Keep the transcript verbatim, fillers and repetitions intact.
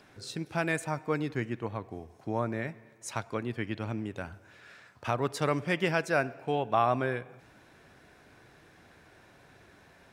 심판의 사건이 되기도 하고 구원의 사건이 되기도 합니다. 바로처럼 회개하지 않고 마음을